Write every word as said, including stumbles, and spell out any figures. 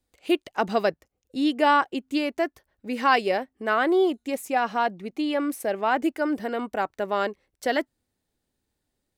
Hit अभवत्, ईगा इत्येतत् विहाय नानी इत्यस्याः द्वितीयं सर्वाधिकं धनं प्राप्तवान् चलच्चित्रम्।